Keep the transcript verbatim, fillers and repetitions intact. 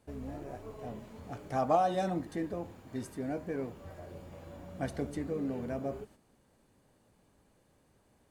Trabalha não tinha questionar, pero mas tô tendo no grava